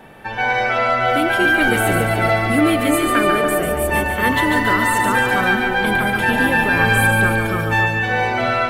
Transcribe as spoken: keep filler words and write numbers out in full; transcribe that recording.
Thank you for listening. You may visit our websites at angela goss dot com and arcadia brass dot com.